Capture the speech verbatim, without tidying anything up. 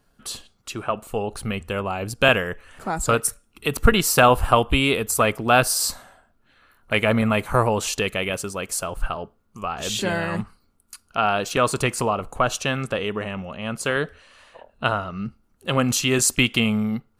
to help folks make their lives better. Classic. So it's it's pretty self-helpy. It's like less like I mean like her whole shtick I guess is like self-help vibes. Sure. You know? Uh, she also takes a lot of questions that Abraham will answer. Um, and when she is speaking